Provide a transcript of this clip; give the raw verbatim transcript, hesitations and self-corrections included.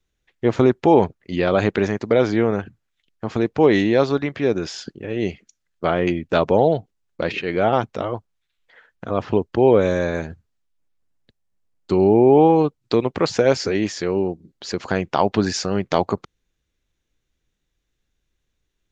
Eu falei, pô, e ela representa o Brasil, né? Eu falei, pô, e as Olimpíadas? E aí? Vai dar bom? Vai chegar, tal? Ela falou, pô, é, tô, tô no processo aí, se eu, se eu ficar em tal posição, em tal